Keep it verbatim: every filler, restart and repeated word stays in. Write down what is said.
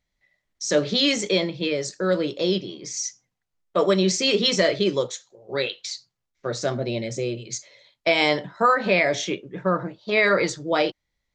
So he's in his early eighties, but when you see, he's a, he looks great for somebody in his eighties. And her hair, she, her hair is white.